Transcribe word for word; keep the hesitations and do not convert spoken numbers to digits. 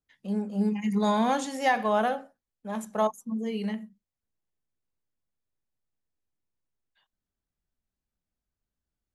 Em, em mais longes e agora nas próximas aí, né?